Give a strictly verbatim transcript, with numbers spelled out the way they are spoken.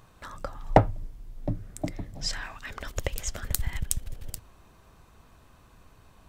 alcohol. So I'm not the biggest fan of it.